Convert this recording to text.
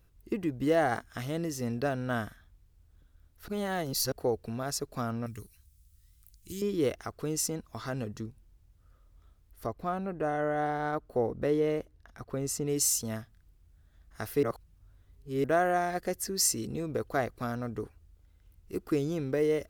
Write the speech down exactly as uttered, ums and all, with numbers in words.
Edu bea a ahɛn dzi dan no a fan a nsuo kɔ Kumasi kwan no do. Iyi yɛ akwansin ɔha na du. Fa kwan no do ara kɔ bɛyɛ akwansin esia. Afei yi do ara akɛtsew si New Bekwai kwan no do. Ekɔ enyim bɛyɛ